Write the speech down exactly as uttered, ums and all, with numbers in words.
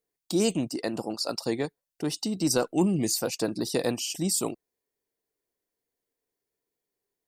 gegen die Änderungsanträge, durch die dieser unmissverständliche Entschließung